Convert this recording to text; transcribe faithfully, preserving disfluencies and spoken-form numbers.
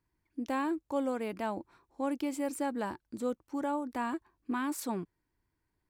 दा कल'रेद'आव हर गेजेर जाब्ला ज'धपुराव दा मा सम?